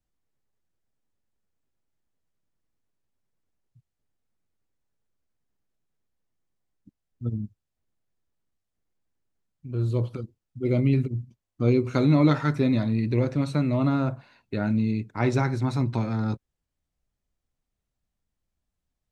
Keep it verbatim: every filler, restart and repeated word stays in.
بالظبط. ده جميل ده. طيب خليني اقول لك حاجه تاني. يعني دلوقتي مثلا لو انا يعني عايز احجز مثلا